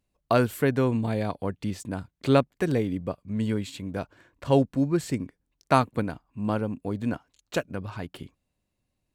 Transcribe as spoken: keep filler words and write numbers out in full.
Alfredo Maya ꯑꯣꯔꯇꯤꯖꯅ ꯀ꯭ꯂꯕꯇ ꯂꯩꯔꯤꯕ ꯃꯤꯑꯣꯏꯁꯤꯡꯗ ꯊꯧꯄꯨꯕꯁꯤꯡ ꯇꯥꯛꯄꯅ ꯃꯔꯝ ꯑꯣꯏꯗꯨꯅ ꯆꯠꯅꯕ ꯍꯥꯏꯈꯤ꯫